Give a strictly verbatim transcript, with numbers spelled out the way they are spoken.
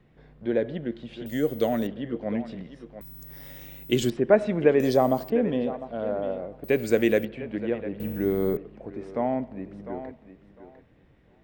de la Bible qui figurent dans les Bibles qu'on utilise. Et je ne sais pas si vous avez déjà remarqué, mais euh, peut-être vous avez l'habitude de lire des Bibles protestantes, des Bibles